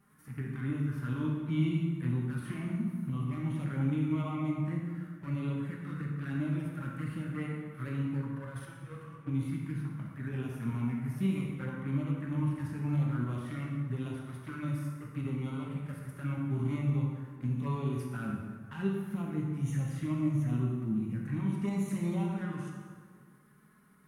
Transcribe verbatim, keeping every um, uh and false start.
Secretarías de Salud y Educación, nos vamos a reunir nuevamente con el objeto de planear la estrategia de reincorporación de otros municipios a partir de la semana que sigue, pero primero tenemos que hacer una evaluación de las cuestiones epidemiológicas que están ocurriendo en todo el estado. Alfabetización en salud pública. Tenemos que enseñarle a los